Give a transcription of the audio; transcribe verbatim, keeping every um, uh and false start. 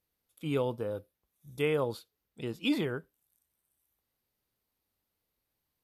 feel the Dale's is easier.